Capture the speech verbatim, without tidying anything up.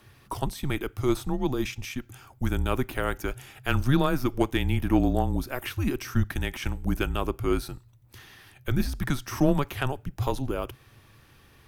consummate a personal relationship with another character and realize that what they needed all along was actually a true connection with another person. And this is because trauma cannot be puzzled out.